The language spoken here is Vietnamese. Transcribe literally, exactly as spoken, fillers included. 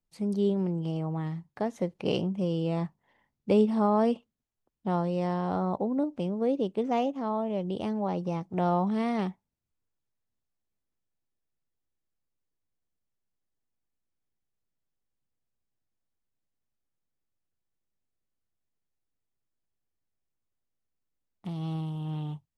sinh viên mình nghèo mà, có sự kiện thì à, đi thôi. Rồi à, uống nước miễn phí thì cứ lấy thôi, rồi đi ăn quà vặt đồ ha. À,